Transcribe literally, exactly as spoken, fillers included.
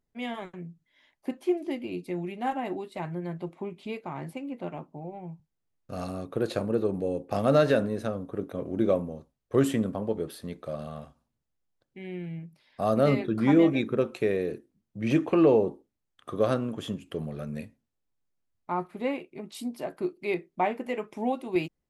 면 그 팀들이 이제 우리나라에 오지 않는 한 또 볼 기회가 안 생기더라고. 아, 그렇지. 아무래도 뭐 방한하지 않는 이상 그러니까 우리가 뭐 볼 수 있는 방법이 없으니까. 음. 아, 나는 또 근데 뉴욕이 가면은 그렇게 뮤지컬로 그거 한 곳인 줄도 몰랐네. 아, 그래? 이거 진짜 그게 말 그대로 브로드웨이